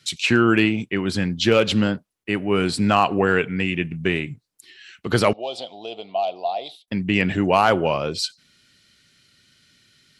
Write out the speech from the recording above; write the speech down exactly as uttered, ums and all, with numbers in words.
security. It was in judgment. It was not where it needed to be because I wasn't living my life and being who I was.